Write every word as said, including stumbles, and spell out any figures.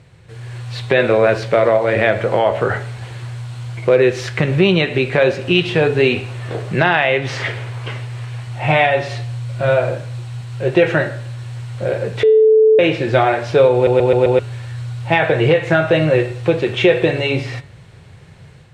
spindle. That's about all they have to offer. But it's convenient because each of the knives has uh, a different uh, two faces on it. So happen to hit something that puts a chip in these